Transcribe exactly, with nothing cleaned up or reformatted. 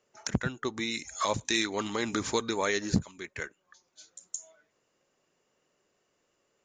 threatened to be of the one mind before the voyage is completed.